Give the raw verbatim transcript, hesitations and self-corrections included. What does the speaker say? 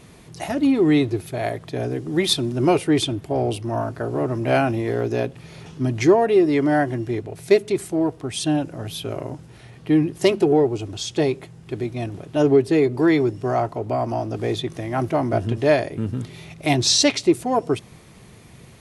How do you read the fact, uh, the recent, the most recent polls, Mark, I wrote them down here, that the majority of the American people, fifty-four percent or so, do think the war was a mistake to begin with. In other words, they agree with Barack Obama on the basic thing. I'm talking about mm-hmm. today. Mm-hmm. And sixty-four percent